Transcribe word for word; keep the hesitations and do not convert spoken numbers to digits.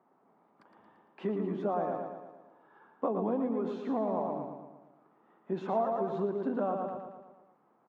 King Uzziah. But when he was strong, his heart was lifted up